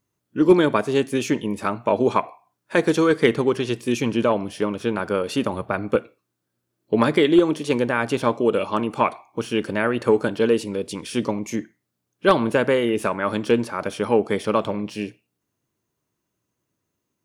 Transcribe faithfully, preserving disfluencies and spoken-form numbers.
如果没有把这些资讯隐藏保护好，骇客就会可以透过这些资讯知道我们使用的是哪个系统和版本。我们还可以利用之前跟大家介绍过的 Honeypot 或是 Canary Token 这类型的警示工具，让我们在被扫描和侦查的时候可以收到通知。